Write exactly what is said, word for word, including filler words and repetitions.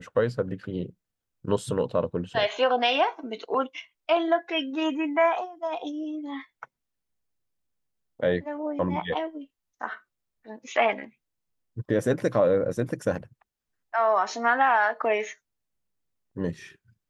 مش كويس هديكي نص نقطة على كل سؤال. طيب في أغنية بتقول اللوك الجديد ده ايه ده ايه ده أيوة روي عمرو ده دياب. قوي صح. اسألني. انت أسئلتك أسئلتك سهلة. اه عشان انا كويسة. ماشي.